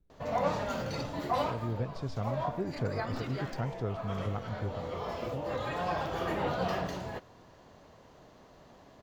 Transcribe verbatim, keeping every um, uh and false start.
Og vi er vant til at samle forbrugstallet, altså ikke tankstørrelsen, men hvor langt man køber.